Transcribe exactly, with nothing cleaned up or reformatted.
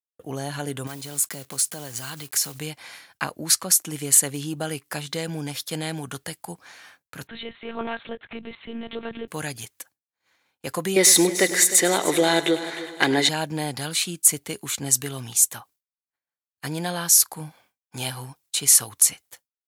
Uléhali do manželské postele zády k sobě a úzkostlivě se vyhýbali každému nechtěnému doteku, protože s jeho následky by si nedovedli poradit. Jakoby je smutek zcela ovládl a na žádné další city už nezbylo místo. Ani na lásku, něhu či soucit.